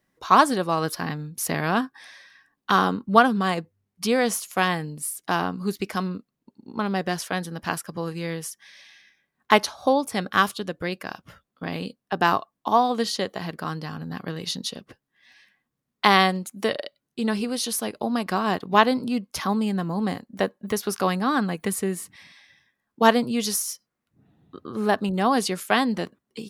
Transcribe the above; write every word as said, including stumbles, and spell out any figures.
positive all the time, Sarah. Um, one of my dearest friends, um, who's become one of my best friends in the past couple of years, I told him after the breakup, right, about all the shit that had gone down in that relationship. And the, you know, he was just like, oh my God, why didn't you tell me in the moment that this was going on? Like, this is, why didn't you just let me know as your friend that